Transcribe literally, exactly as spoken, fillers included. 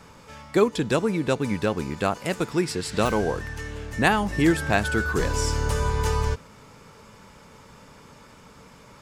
Go to w w w dot epiclesis dot org. Now, here's Pastor Chris.